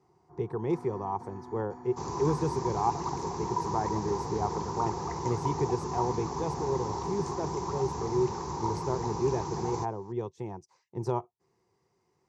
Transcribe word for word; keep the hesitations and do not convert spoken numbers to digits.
Baker Mayfield offense, where it, it was just a good offense. If they could survive injuries to the offensive line, and if you could just elevate just a little, a few special plays per week, you were starting to do that, then they had a real chance. And so